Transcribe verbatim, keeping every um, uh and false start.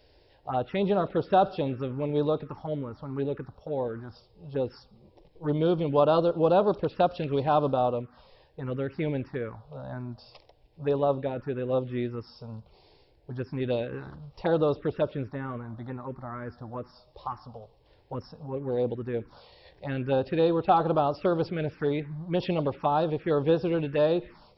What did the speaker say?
Uh, changing our perceptions of when we look at the homeless, when we look at the poor, just just removing what other, whatever perceptions we have about them. You know, they're human too, and they love God too, they love Jesus, and we just need to tear those perceptions down and begin to open our eyes to what's possible, what's what we're able to do. And uh, today we're talking about service ministry, mission number five. If you're a visitor today,